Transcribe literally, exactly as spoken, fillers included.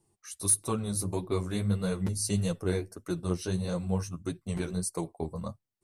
что столь незаблаговременное внесение проекта предложения может быть неверно истолковано.